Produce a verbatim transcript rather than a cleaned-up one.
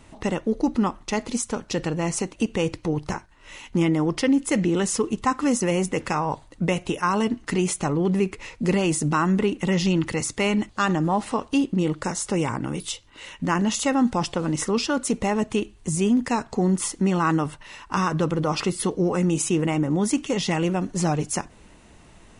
opere ukupno četiristo četrdeset pet puta. Njene učenice bile su i takve zvezde kao Betty Allen, Krista Ludwig, Grace Bambry, Regine Crespin, Ana Moffo i Milka Stojanović. Danas će vam, poštovani slušalci, pevati Zinka Kunc Milanov, a dobrodošlicu u emisiji Vreme muzike želi vam Zorica.